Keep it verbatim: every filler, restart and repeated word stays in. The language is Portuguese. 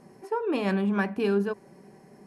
Mais ou menos, Matheus. Eu